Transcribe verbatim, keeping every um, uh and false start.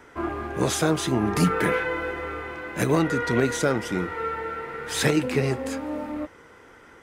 It was something deeper. I wanted to make something sacred,